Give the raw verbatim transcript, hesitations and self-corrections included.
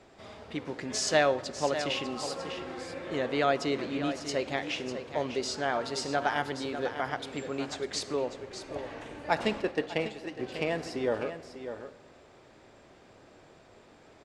People can sell to politicians, you know, the idea that you need to take action on this now. Is this another avenue that perhaps people need to explore? I think that the changes that you can see are